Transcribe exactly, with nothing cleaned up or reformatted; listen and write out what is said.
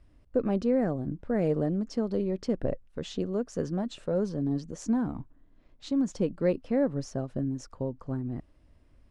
But, my dear Ellen, pray lend Matilda your tippet, for she looks as much frozen as the snow. She must take great care of herself in this cold climate."